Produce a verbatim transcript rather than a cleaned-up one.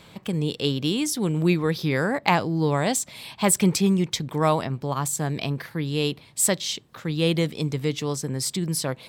in the eighties when we were here at Loras has continued to grow and blossom and create such creative individuals, and the students are